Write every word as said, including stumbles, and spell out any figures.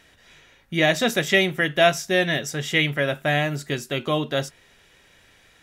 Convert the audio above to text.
Yeah, it's just a shame for Dustin. It's a shame for the fans because the Goldust